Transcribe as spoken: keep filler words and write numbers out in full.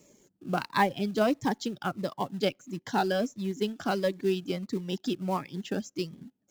But I enjoy touching up the objects, the colours, using colour gradient to make it more interesting.